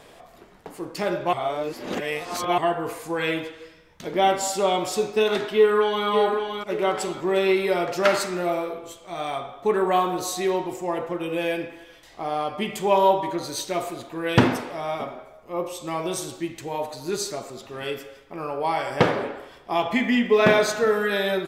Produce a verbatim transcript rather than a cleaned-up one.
for ten bucks. It's about Harbor Freight. I got some synthetic gear oil. I got some gray uh, dressing to uh, put around the seal before I put it in. Uh, B twelve because the stuff is great. Uh, oops, no, this is B twelve because this stuff is great. I don't know why I have it. Uh, P B Blaster and